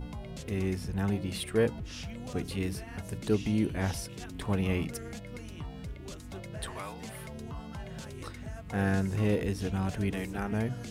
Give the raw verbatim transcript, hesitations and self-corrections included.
is an L E D strip, which is the W S twenty-eight twelve, and here is an Arduino Nano